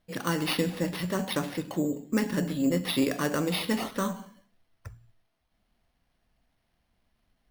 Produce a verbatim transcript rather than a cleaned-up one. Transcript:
Għaliex infetħet għat-traffiku meta din it-triq għadha mhix lesta?